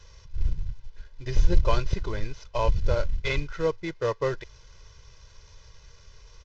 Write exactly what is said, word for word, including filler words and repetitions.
This is a consequence of the entropy property.